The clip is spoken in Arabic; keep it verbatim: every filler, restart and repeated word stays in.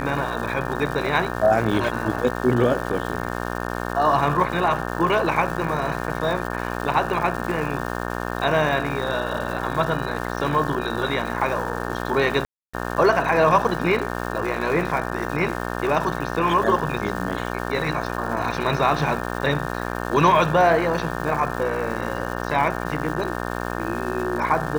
ان انا بحبه جدا يعني. يعني يخرب طول الوقت ولا ايه؟ اه هنروح نلعب كوره لحد ما فاهم، لحد ما حد فينا يموت. انا يعني آه، عامه كريستيانو رونالدو بالنسبه لي يعني حاجه اسطوريه جدا. اقول لك على حاجه، لو هاخد اثنين، لو يعني لو ينفع اثنين يبقى اخد كريستيانو رونالدو واخد ميسي يا ريت، عشان عشان ما نزعلش حد فاهم. ونقعد بقى ايه يا باشا نلعب آه، ساعات كتير جدا لحد